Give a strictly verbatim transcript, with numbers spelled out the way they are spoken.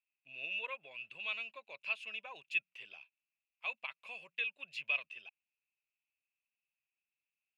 ମୁଁ ମୋର ବନ୍ଧୁମାନଙ୍କ କଥା ଶୁଣିବା ଉଚିତ ଥିଲା ଆଉ ପାଖ ହୋଟେଲକୁ ଯିବାର ଥିଲା।